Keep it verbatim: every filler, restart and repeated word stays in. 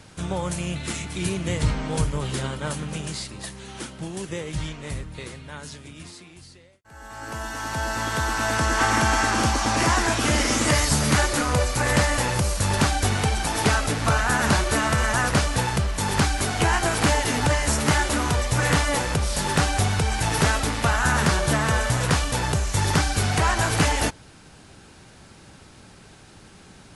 Μόνη είναι μόνο οι αναμνήσεις που δεν γίνεται να σβήσεις. Καλοκαίριδες διατροφές για την πάντα. Καλοκαίριδες διατροφές για την πάντα. Καλοκαίρι...